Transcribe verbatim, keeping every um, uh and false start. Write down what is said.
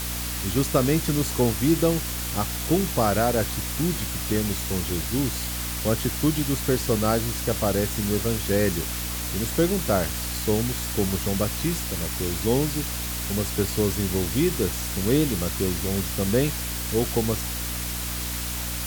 e justamente nos convidam a comparar a atitude que temos com Jesus com a atitude dos personagens que aparecem no Evangelho e nos perguntar se somos como João Batista, Mateus onze, como as pessoas envolvidas com ele, Mateus onze também, ou como as